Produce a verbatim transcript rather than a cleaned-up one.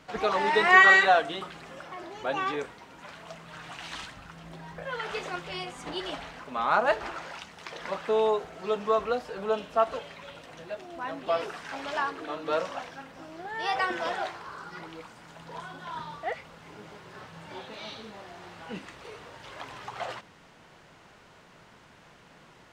Tapi kalau hujan sekali lagi banjir. Pernah banjir sampai segini? Kemarin waktu bulan dua belas, eh, bulan satu. Banjir tenggelam. Tahun baru. Iya, tahun baru. Eh?